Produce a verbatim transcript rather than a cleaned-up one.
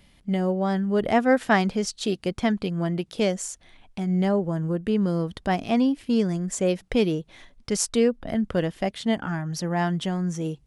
No one would ever find his cheek a tempting one to kiss, and no one would be moved by any feeling save pity to stoop and put affectionate arms around Jonesy.